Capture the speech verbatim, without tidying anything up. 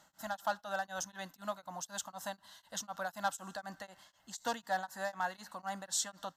Operación Asfalto del año dos mil veintiuno, que como ustedes conocen es una operación absolutamente histórica en la ciudad de Madrid, con una inversión total